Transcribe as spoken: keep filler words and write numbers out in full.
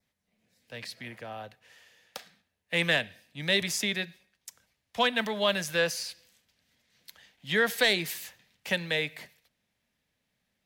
Thanks be to God. Amen. You may be seated. Point number one is this. Your faith can make